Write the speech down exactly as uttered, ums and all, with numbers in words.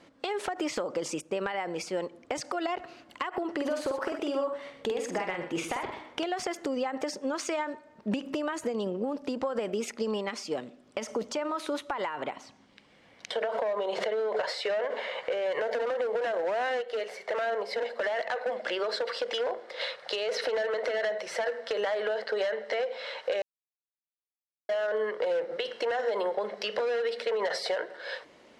Enfatizó que el sistema de admisión escolar ha cumplido su objetivo, que es garantizar que los estudiantes no sean víctimas de ningún tipo de discriminación. Escuchemos sus palabras. Nosotros como Ministerio de Educación eh, no tenemos ninguna duda de que el sistema de admisión escolar ha cumplido su objetivo, que es finalmente garantizar que la y los estudiantes eh, no sean eh, víctimas de ningún tipo de discriminación.